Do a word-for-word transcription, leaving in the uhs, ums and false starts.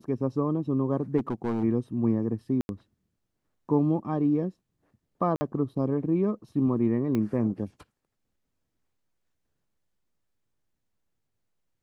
que esa zona es un lugar de cocodrilos muy agresivos. ¿Cómo harías para cruzar el río sin morir en el intento?